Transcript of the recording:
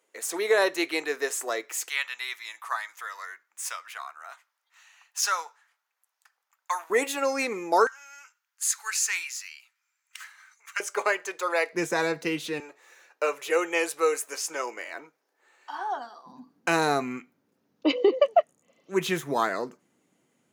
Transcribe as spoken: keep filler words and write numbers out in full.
So we gotta dig into this, like, Scandinavian crime thriller subgenre. So, originally Martin Scorsese was going to direct this adaptation of Joe Nesbo's The Snowman. Oh. Um, which is wild.